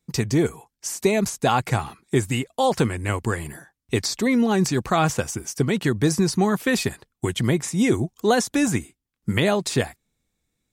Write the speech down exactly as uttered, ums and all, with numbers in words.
to do. Stamps dot com is the ultimate no-brainer. It streamlines your processes to make your business more efficient, which makes you less busy. Mail check.